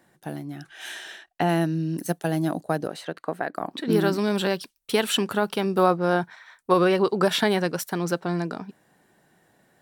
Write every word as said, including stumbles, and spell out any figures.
Zapalenia, em, zapalenia układu ośrodkowego. Czyli mm. rozumiem, że jak pierwszym krokiem byłaby, byłoby jakby ugaszenie tego stanu zapalnego.